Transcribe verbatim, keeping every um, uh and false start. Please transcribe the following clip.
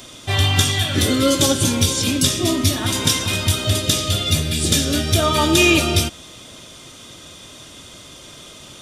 그곳은 진보야 수동이